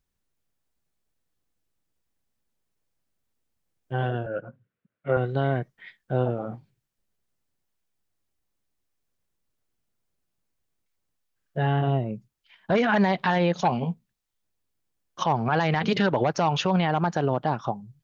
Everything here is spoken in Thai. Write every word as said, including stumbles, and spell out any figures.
เออเออเลิศเออได้เอ้ยอันไหนอะไรของของอะไรนะที่เธอบอกว่าจองช่วงเนี้ยแล้วมันจะลดอ่ะของ